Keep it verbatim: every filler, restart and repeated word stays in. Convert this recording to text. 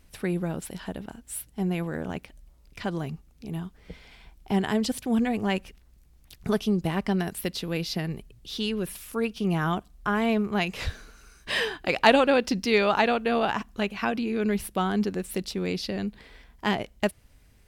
three rows ahead of us, and they were like cuddling, you know. And I'm just wondering, like, looking back on that situation, he was freaking out. I'm like, like I don't know what to do. I don't know, like, how do you even respond to this situation? Uh,